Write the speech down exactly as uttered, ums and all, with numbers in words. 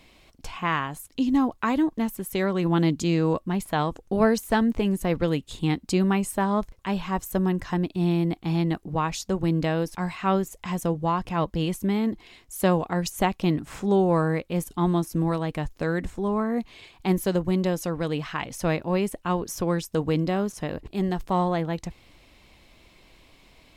task, you know, I don't necessarily want to do myself, or some things I really can't do myself. I have someone come in and wash the windows. Our house has a walkout basement, so our second floor is almost more like a third floor, and so the windows are really high. So I always outsource the windows. So in the fall, I like to